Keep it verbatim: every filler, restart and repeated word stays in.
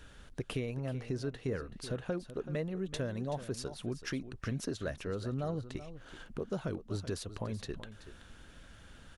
The king and his adherents had hoped that many returning officers would treat the prince's letter as a nullity, but the hope was disappointed.